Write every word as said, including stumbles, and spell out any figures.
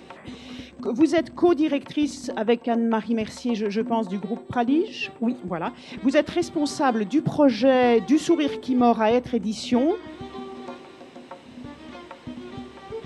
Vous êtes co-directrice avec Anne-Marie Mercier, je, je pense, du groupe Pralige. Oui, voilà. Vous êtes responsable du projet Du sourire qui mord à être édition.